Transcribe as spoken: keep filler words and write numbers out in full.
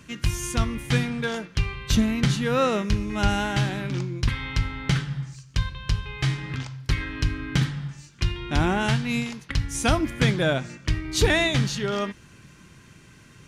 It's something to change your mind. I need something to change your mind.